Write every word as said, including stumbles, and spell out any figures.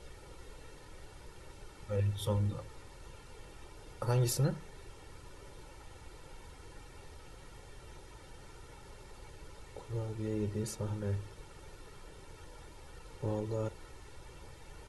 Ayın sonunda. Hangisini? Kurabiye yediği sahne. Vallahi